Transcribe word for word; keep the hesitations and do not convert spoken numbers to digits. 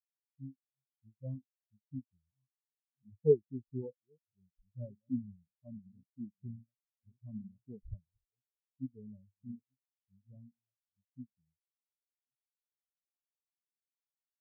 一提升实际点以后，就说我不再避免他们的自尊和他们的过犯。希伯来书十章十七节。